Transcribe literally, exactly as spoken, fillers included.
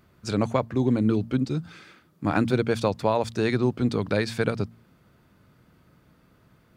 Er zijn nog wat ploegen met nul punten. Maar Antwerpen heeft al twaalf tegendoelpunten. Ook dat is veruit het